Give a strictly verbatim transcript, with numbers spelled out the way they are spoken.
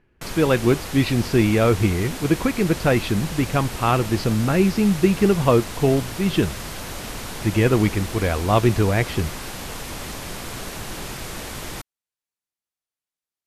Phil Edwards, Vision C E O here, with a quick invitation to become part of this amazing beacon of hope called Vision. Together we can put our love into action.